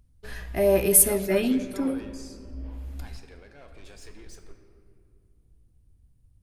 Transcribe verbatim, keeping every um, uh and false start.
é, esse Não, você acha de evento. Nós? Aí seria legal, porque já seria. Você